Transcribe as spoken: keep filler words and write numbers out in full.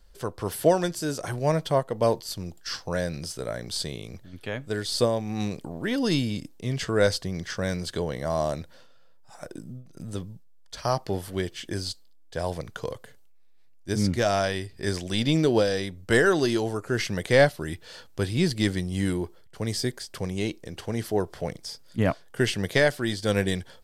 For performances, I want to talk about some trends that I'm seeing. Okay. There's some really interesting trends going on, uh, the top of which is Dalvin Cook. This mm. guy is leading the way, barely over Christian McCaffrey, but he's given you twenty-six, twenty-eight, and twenty-four points. Yeah. Christian McCaffrey's done it in